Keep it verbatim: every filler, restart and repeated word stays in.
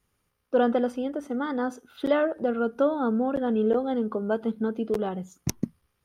Durante las siguientes semanas, Flair derrotó a Morgan y Logan en combates no titulares.